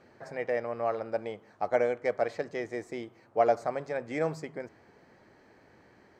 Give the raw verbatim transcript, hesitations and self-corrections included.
vaccinate అయిన వాళ్ళందరినీ అక్కడక్కడికే పరీక్షలు చేసేసి వాళ్ళకు సంబంధించిన జీనోమ్ సీక్వెన్స్